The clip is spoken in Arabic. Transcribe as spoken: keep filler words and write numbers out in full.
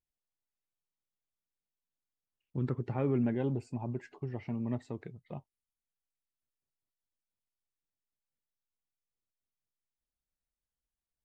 وانت كنت حابب المجال بس ما حبيتش تخش عشان المنافسة وكده، صح؟